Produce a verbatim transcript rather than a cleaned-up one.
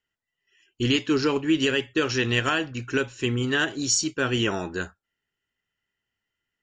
Il est aujourd'hui directeur général du club féminin Issy Paris Hand.